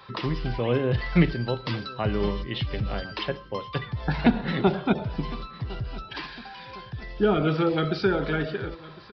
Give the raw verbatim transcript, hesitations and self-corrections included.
begrüßen soll mit den Worten: Hallo, ich bin ein Chatbot. Ja, das, da bist du ja gleich...